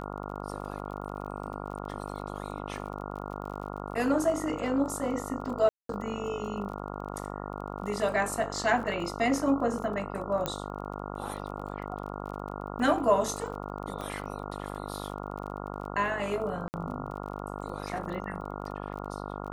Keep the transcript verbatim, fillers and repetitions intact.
Você vai diminuindo o ritmo. Eu não sei se, eu não sei se tu gosta de, de jogar xadrez. Pensa uma coisa também que eu gosto. Ai, não gosto. Não gosta? Eu acho muito difícil. Ah, eu amo. Eu acho xadrez. Muito difícil.